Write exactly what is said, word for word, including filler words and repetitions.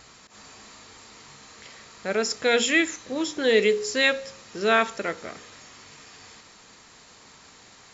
Расскажи вкусный рецепт завтрака.